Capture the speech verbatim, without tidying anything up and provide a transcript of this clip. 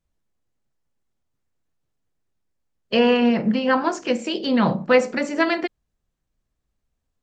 Eh, digamos que sí y no. Pues precisamente